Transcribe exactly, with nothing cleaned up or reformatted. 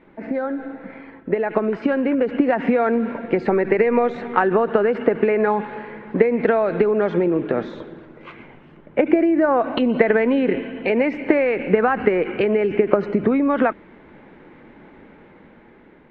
De la comisión de investigación que someteremos al voto de este Pleno dentro de unos minutos. He querido intervenir en este debate en el que constituimos la